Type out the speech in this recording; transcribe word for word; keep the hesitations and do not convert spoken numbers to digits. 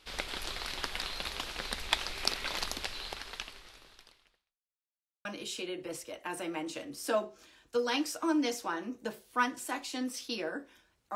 One is shaded biscuit, as I mentioned. So the lengths on this one, the front sections here